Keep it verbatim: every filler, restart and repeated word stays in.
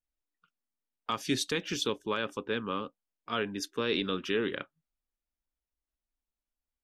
A few statues of Lia Fatemeh are in display in Algeria.